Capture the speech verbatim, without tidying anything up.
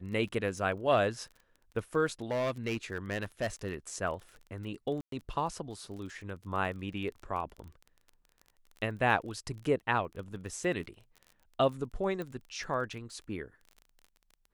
Naked as I was, the first law of nature manifested itself in the only possible solution of my immediate problem. And that was to get out of the vicinity of the point of the charging spear.